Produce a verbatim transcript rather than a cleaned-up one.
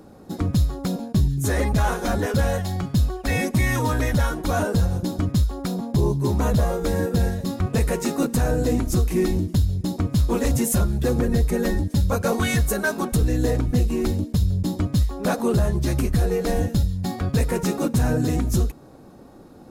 Zenga galebe niki ulina nkwala ugumana bebe leka jikutale nzoke uleji sambya menekele baka wite na gutulile migi nakulanje kikalile leka jikutale nzoke